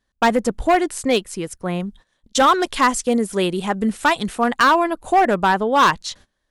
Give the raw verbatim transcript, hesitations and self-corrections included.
"By the deported snakes," he exclaimed, "John McCaskey and his lady have been frightened for an hour and a quarter by the watch.